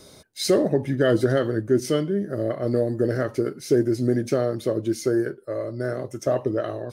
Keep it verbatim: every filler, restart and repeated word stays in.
So hope you guys are having a good Sunday. Uh, I know I'm going to have to say this many times, so I'll just say it uh, now at the top of the hour.